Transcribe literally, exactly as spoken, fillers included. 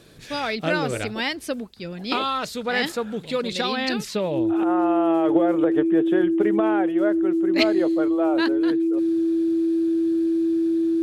Poi il allora. prossimo è Enzo Bucchioni. Ah, super eh? Enzo Bucchioni, ciao Enzo. Ah, guarda che piacere, il primario, ecco il primario ha parlato, hai visto?